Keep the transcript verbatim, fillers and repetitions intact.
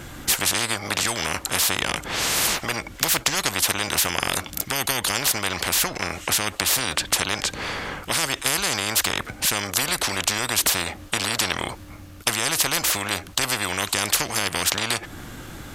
hvis ikke millioner af seere. Men hvorfor dyrker vi talenter så meget? Hvor går grænsen mellem personen og så et besiddet talent? Og har vi alle en egenskab, som ville kunne dyrkes til eliteniveau? Er vi alle talentfulde? Det vil vi jo nok gerne tro her i vores lille